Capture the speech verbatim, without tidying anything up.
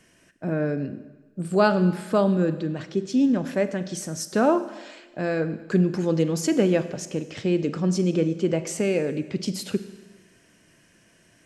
euh, voire une forme de marketing en fait hein, qui s'instaure, euh, que nous pouvons dénoncer d'ailleurs parce qu'elle crée de grandes inégalités d'accès, euh, les petites structures